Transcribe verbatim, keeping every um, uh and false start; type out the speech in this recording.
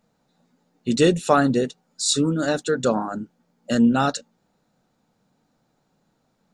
He did find it soon after dawn, and not